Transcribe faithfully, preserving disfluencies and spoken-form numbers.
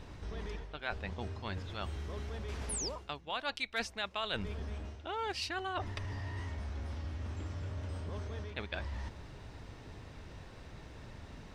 Look at that thing. Oh, coins as well. Oh, why do I keep pressing that button? Oh, shut up. Here we go.